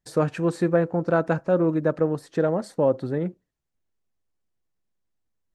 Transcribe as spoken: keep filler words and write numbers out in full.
sorte você vai encontrar a tartaruga e dá pra você tirar umas fotos, hein?